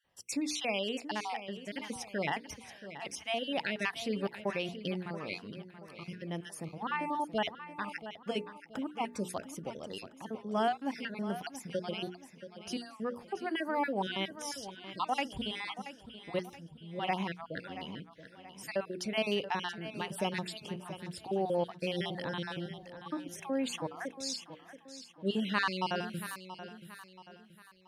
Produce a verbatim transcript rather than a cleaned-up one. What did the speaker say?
Touché, uh, that is correct. Uh, today I'm actually recording in the room. I haven't done this in a while, but I, like, go back to flexibility. I love having the flexibility to record whenever I want, how I can, with what I have around me. So today, um, my son actually came home from school, and um, long story short, we have